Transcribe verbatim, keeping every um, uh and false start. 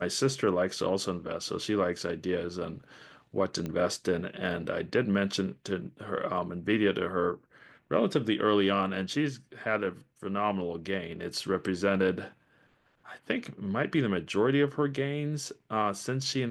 my sister likes to also invest, so she likes ideas on what to invest in. And I did mention to her um, NVIDIA to her relatively early on, and she's had a phenomenal gain. It's represented, I think, it might be the majority of her gains uh, since she